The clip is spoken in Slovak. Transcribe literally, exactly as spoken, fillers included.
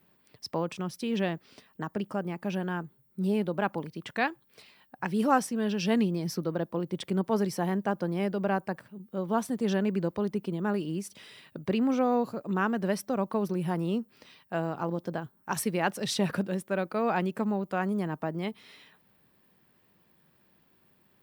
spoločnosti, že napríklad nejaká žena nie je dobrá politička a vyhlásime, že ženy nie sú dobré političky. No pozri sa, hentá to nie je dobrá, tak vlastne tie ženy by do politiky nemali ísť. Pri mužoch máme dvesto rokov zlyhaní, alebo teda asi viac ešte ako dvesto rokov a nikomu to ani nenapadne.